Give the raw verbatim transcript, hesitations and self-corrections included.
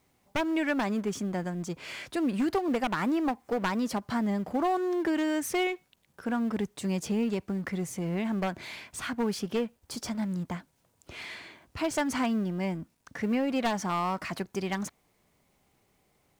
밥류를 많이 드신다든지 좀 유독 내가 많이 먹고 많이 접하는 그런 그릇을 그런 그릇 중에 제일 예쁜 그릇을 한번 사보시길 추천합니다. 팔삼사이 님은 금요일이라서 가족들이랑